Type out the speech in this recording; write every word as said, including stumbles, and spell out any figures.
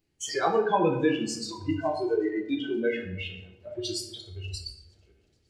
See, I'm going to call it a vision system. He calls it a, a digital measuring machine, which is just a vision system.